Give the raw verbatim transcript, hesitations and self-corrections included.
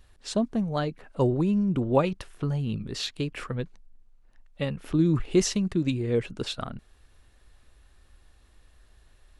Something like a winged white flame escaped from it and flew hissing through the air to the sun.